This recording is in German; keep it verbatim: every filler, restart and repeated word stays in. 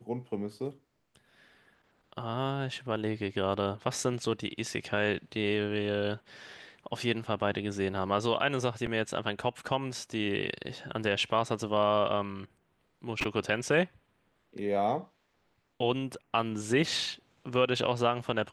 Grundprämisse. Ah, ich überlege gerade, was sind so die Isekai, die wir auf jeden Fall beide gesehen haben? Also eine Sache, die mir jetzt einfach in den Kopf kommt, die ich, an der ich Spaß hatte, war ähm, Mushoku Tensei. Ja. Und an sich würde ich auch sagen, von der